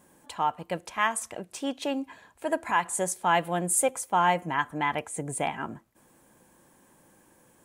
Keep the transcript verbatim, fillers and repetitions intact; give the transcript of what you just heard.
topic of task of teaching for the Praxis five one six five Mathematics exam.